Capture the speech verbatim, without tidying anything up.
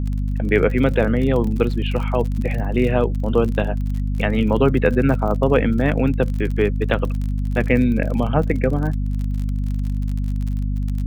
كان بيبقى في مادة علمية والمدرس بيشرحها وبتمتحن عليها والموضوع انتهى، يعني الموضوع بيتقدم لك على طبق ما وأنت ب ب بتاخده، لكن مرحلة الجامعة